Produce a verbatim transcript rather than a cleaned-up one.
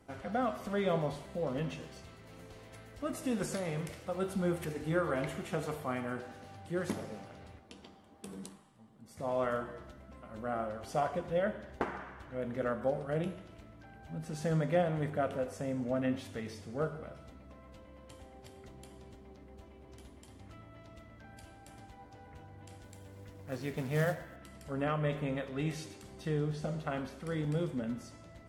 about three, almost four inches. Let's do the same, but let's move to the gear wrench, which has a finer gear set in it. Install our, our, our socket there. Go ahead and get our bolt ready. Let's assume again we've got that same one inch space to work with. As you can hear, we're now making at least two, sometimes three movements